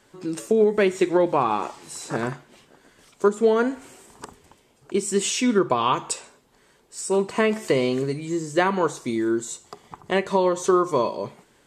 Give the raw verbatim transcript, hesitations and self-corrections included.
Four basic robots. Uh, first one is the shooter bot. This little tank thing that uses Zamor spheres and a color servo.